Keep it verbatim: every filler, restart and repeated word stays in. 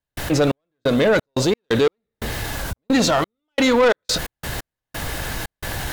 signs and wonders and miracles either, do we? These are mighty works.